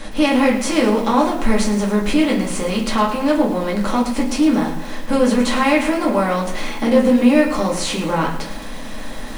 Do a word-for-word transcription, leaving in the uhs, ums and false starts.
He had heard, too, all the persons of repute in the city talking of a woman called Fatima, who was retired from the world, and of the miracles she wrought.